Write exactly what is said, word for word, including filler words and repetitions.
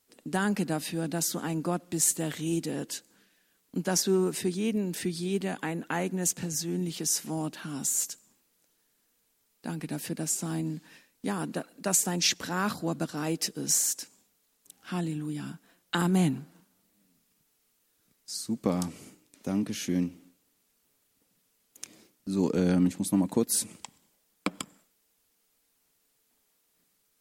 danke dafür, dass du ein Gott bist, der redet und dass du für jeden, für jede ein eigenes persönliches Wort hast. Danke dafür, dass dein, ja, dass dein Sprachrohr bereit ist. Halleluja. Amen. Super. Dankeschön. So, ähm, ich muss noch mal kurz